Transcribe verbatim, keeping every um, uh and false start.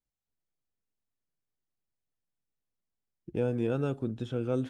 يعني انا كنت شغال